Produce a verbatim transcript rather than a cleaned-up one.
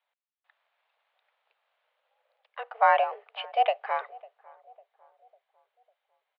Аквариум четыре ка.